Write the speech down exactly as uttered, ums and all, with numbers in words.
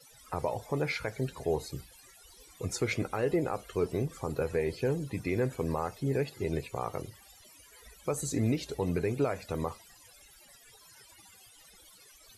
aber auch von erschreckend großen. Und zwischen all den Abdrücken fand er welche, die denen von Maki recht ähnlich waren, was es ihm nicht unbedingt leichter macht.